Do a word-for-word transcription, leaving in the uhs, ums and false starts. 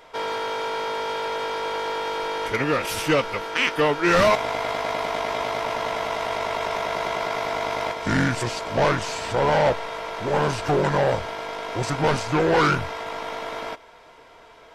Can we shut the f*** up here? Jesus Christ, shut up! What is going on? What's you guys doing?